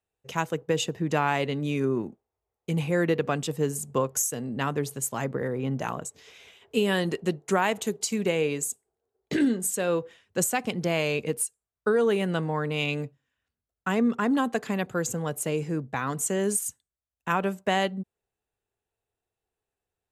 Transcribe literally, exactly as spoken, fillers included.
Catholic bishop who died and you inherited a bunch of his books, and now there's this library in Dallas. And the drive took two days. So the second day, it's early in the morning. I'm I'm not the kind of person, let's say, who bounces out of bed.